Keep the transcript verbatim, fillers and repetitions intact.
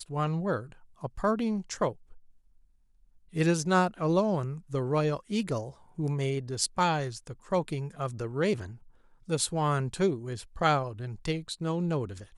one word, a parting trope. It is not alone the royal eagle who may despise the croaking of the raven. The swan, too, is proud and takes no note of it.